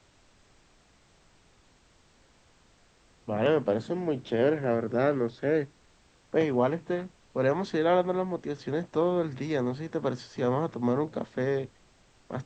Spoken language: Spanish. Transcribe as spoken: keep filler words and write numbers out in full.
Vale, me parece muy chévere, la verdad, no sé. Pues igual este, podríamos seguir hablando de las motivaciones todo el día. No sé si te parece si vamos a tomar un café más